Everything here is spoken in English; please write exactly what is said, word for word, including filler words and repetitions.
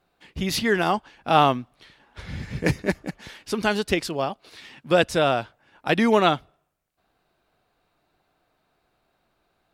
He's here now. Um, sometimes it takes a while. But uh, I do want to